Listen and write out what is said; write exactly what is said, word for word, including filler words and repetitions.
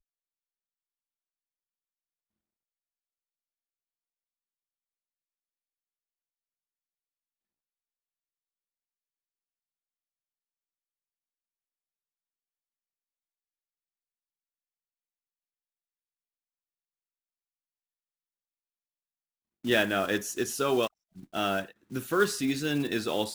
Yeah, no, it's it's so well. Uh, the first season is also